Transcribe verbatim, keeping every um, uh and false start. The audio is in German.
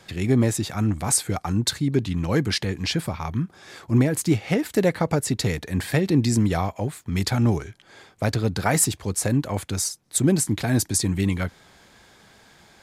regelmäßig an, was für Antriebe die neu bestellten Schiffe haben, und mehr als die Hälfte der Kapazität entfällt in diesem Jahr auf Methanol. Weitere dreißig Prozent auf das zumindest ein kleines bisschen weniger